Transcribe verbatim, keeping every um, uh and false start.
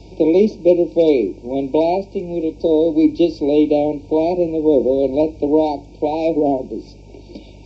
The least bit afraid. When blasting with a toy, we'd just lay down flat in the river and let the rock fly around us.